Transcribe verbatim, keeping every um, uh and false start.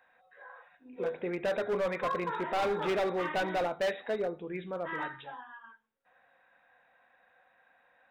L'activitat econòmica principal gira al voltant de la pesca i el turisme de platja.